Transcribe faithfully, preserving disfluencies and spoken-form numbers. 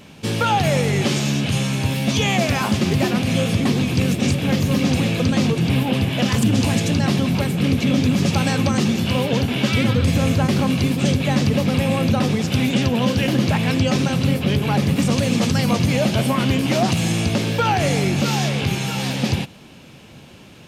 That's why I'm in your face.